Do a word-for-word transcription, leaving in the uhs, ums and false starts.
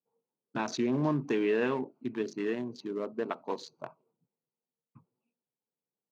Nació en Montevideo y reside en Ciudad de la Costa.